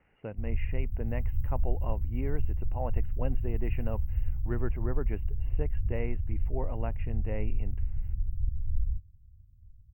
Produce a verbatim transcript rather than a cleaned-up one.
that may shape the next couple of years. It's a Politics Wednesday edition of River to River, just six days before Election Day in